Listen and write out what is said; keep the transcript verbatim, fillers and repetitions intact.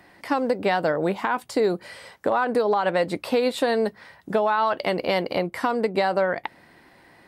come together. We have to go out and do a lot of education, go out and, and, and come together.